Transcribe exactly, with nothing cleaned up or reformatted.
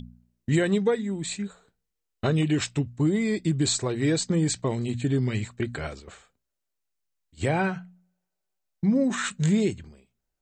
Я не боюсь их. Они лишь тупые и бессловесные исполнители моих приказов. Я муж ведьмы.